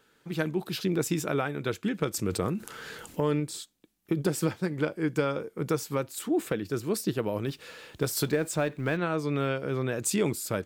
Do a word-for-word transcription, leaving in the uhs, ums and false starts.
habe ich ein Buch geschrieben, das hieß Allein unter Spielplatzmüttern. Und das war dann da, das war zufällig, das wusste ich aber auch nicht, dass zu der Zeit Männer so eine, so eine Erziehungszeit